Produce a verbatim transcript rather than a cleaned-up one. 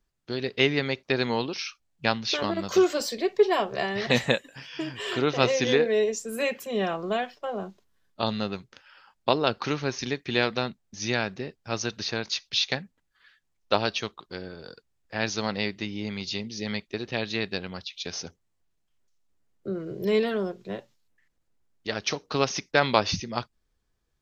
Böyle ev yemekleri mi olur? Yanlış mı Aha, anladım? kuru fasulye pilav yani. Kuru Ev fasulye yemeği işte zeytinyağlılar falan. anladım. Valla kuru fasulye pilavdan ziyade hazır dışarı çıkmışken daha çok e, her zaman evde yiyemeyeceğimiz yemekleri tercih ederim açıkçası. Hmm, neler olabilir? Ya çok klasikten başlayayım.